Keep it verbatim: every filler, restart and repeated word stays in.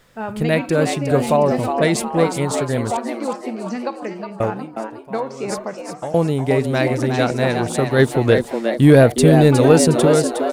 Connect to us. You can go follow us on Facebook, Instagram, and only engage magazine dot net. We're so grateful that you have tuned in to listen to us.